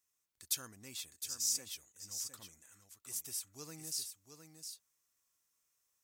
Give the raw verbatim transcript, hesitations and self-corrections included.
Determination is essential in overcoming them. It's this willingness